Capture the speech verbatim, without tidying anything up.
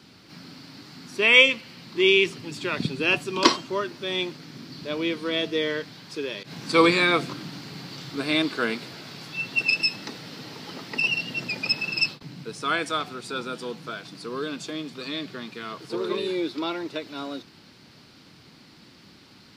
Save these instructions. That's the most important thing that we have read there today. So we have the hand crank. The science officer says that's old-fashioned, so we're going to change the hand crank out. So we're going to use modern technology.